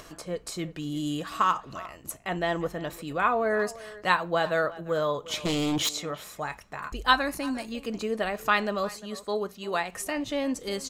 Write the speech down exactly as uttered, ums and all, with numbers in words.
to, to be hot winds. And then within a few hours, that weather will change to reflect that. The other thing that you can do that I find the most useful with U I extensions is